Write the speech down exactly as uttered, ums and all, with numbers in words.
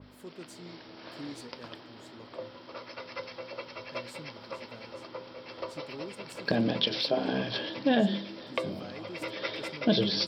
Fotati Käse Erdnusslocken. Eine Sünde, diese Weise. Sie gruselt sich. Gun match of five. Yeah. Diese Weide ist das